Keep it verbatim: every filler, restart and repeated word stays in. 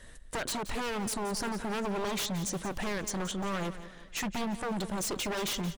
that her parents or some of her other relations, if her parents are not alive, should be informed of her situation.